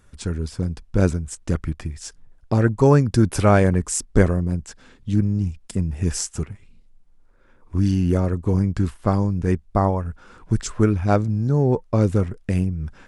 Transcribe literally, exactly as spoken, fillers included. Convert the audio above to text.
and peasants' deputies are going to try an experiment unique in history. We are going to found a power which will have no other aim